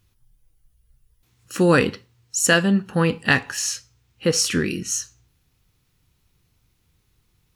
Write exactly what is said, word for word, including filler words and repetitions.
Void seven point x Histories.